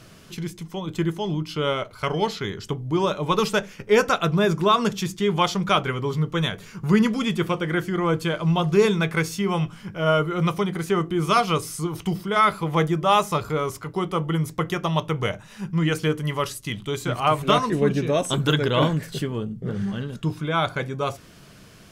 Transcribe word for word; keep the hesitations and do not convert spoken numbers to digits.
Через телефон, телефон лучше хороший, чтобы было... Потому что это одна из главных частей в вашем кадре, вы должны понять. Вы не будете фотографировать модель на красивом... Э, на фоне красивого пейзажа с, в туфлях, в адидасах, с какой-то, блин, с пакетом АТБ. Ну, если это не ваш стиль. То есть, а в данном случае... Андерграунд, чего? Нормально. В туфлях, адидас...